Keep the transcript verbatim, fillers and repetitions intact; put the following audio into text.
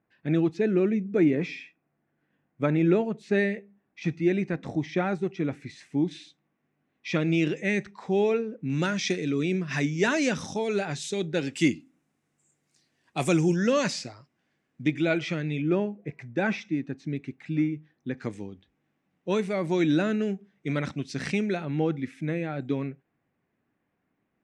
אני רוצה לא להתבייש, ואני לא רוצה שתהיה לי את התחושה הזאת של הפספוס, שאני אראה את כל מה שאלוהים היה יכול לעשות דרכי, אבל הוא לא עשה, בגלל שאני לא הקדשתי את עצמי ככלי לכבוד. אוי ואבוי לנו אם אנחנו צריכים לעמוד לפני האדון